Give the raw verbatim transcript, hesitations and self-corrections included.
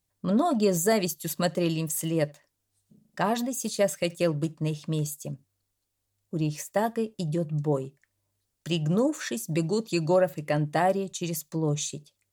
Многие с завистью смотрели им вслед. Каждый сейчас хотел быть на их месте. У Рейхстага идет бой. Пригнувшись, бегут Егоров и Кантария через площадь.